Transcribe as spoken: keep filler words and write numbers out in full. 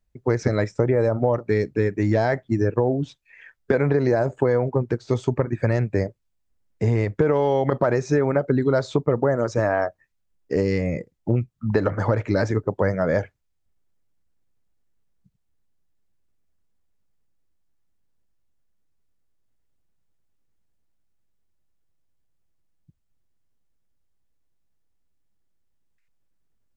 pues en la historia de amor de, de, de Jack y de Rose, pero en realidad fue un contexto súper diferente. Eh, pero me parece una película súper buena, o sea, eh, un, de los mejores clásicos que pueden haber.